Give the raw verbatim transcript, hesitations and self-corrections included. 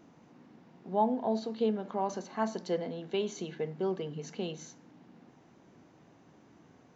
Wong also came across as hesitant and evasive when building his case